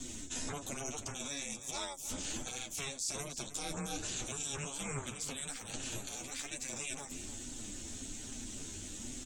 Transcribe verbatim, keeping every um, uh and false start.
ممكن أغلق لدي ضعف في السنوات القادمة. المهم بالنسبة لنا نحن الرحلات هذه